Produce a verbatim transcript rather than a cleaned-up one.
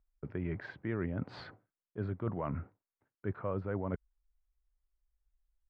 the experience is a good one, because they want to